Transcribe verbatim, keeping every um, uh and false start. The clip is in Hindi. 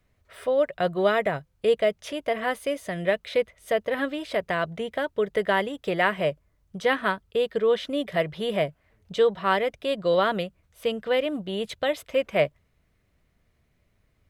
फ़ोर्ट अगुआडा एक अच्छी तरह से संरक्षित सत्रहवीं शताब्दी का पुर्तगाली किला है, जहाँ एक रोशनीघर भी है, जो भारत के गोवा में सिंक्वेरीम बीच पर स्थित है।